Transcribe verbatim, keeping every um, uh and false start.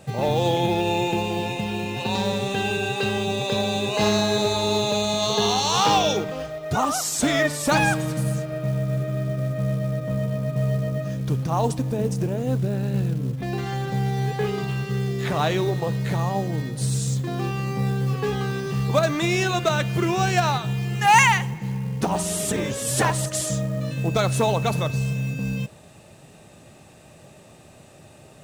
Tas ir sests. Tu tausti pēc drēbēm, kailuma kauns. Vai mīla bēg projām? Nē! Tas ir sesks. Un tagad solo Kaspars.